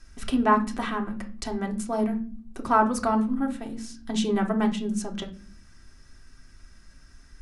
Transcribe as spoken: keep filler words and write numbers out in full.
Eve came back to the hammock ten minutes later. The cloud was gone from her face, and she never mentioned the subject.